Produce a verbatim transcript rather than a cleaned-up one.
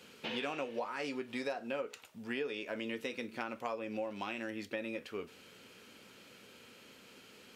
You don't know why he would do that note, really. I mean, you're thinking kind of probably more minor. He's bending it to a